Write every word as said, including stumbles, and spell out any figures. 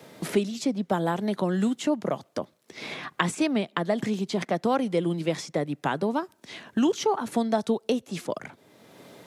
felice di parlarne con Lucio Brotto. Assieme ad altri ricercatori dell'Università di Padova, Lucio ha fondato Etifor.